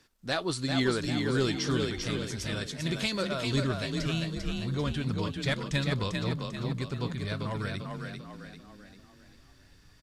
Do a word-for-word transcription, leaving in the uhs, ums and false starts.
That was the that year was that he year really, truly became a sensation. And he became a, a leader of that team. team. We go into it in the book, chapter ten of the book. Go, go get the book if you haven't already.